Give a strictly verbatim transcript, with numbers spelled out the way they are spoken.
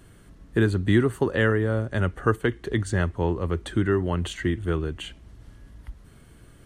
It is a beautiful area and a perfect example of a Tudor one-street village.